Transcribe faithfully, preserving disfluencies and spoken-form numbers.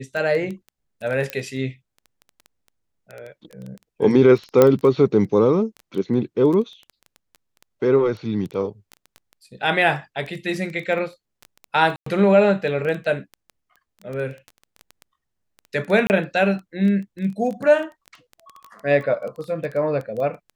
estar ahí, la verdad es que sí. A ver, o mira, está el paso de temporada, tres mil euros, pero es ilimitado. Sí. Ah, mira, aquí te dicen qué carros. Ah, encontré un lugar donde te lo rentan. A ver. Te pueden rentar un, un Cupra. Eh, justamente acabamos de acabar.